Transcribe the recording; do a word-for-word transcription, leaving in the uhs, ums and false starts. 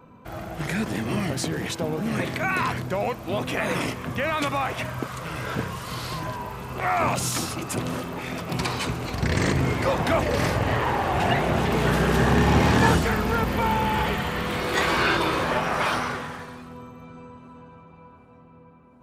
Goddamn arm. Serious, don't look at me. God, don't look at me. Get on the bike. Oh, shit. Go, go. Fucking rip-off!